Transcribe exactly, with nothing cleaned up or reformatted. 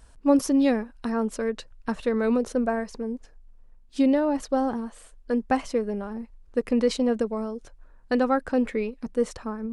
"Monseigneur," I answered, after a moment's embarrassment, "you know as well as, and better than I, the condition of the world, and of our country at this time.